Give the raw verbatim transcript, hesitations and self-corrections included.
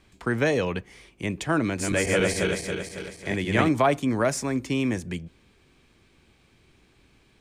prevailed in tournaments they have hosted, and the young Viking wrestling team has begun.